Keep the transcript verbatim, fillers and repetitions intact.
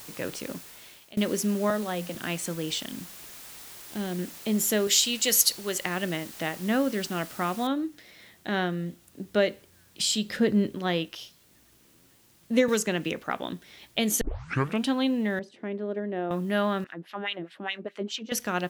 to go to. And it was more like an isolation. Um, and so she just was adamant that, no, there's not a problem. Um, but she couldn't, like, there was going to be a problem. And so I kept on telling the nurse, trying to let her know, no, I'm, I'm fine, I'm fine. But then she just got up